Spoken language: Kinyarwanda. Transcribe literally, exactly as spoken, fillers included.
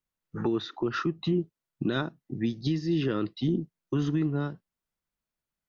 Bosco Nshuti na Bigizi Gentil uzwi nka